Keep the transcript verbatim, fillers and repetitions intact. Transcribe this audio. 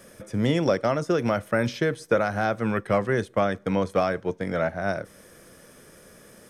To me, like, honestly, like, my friendships that I have in recovery is probably, like, the most valuable thing that I have.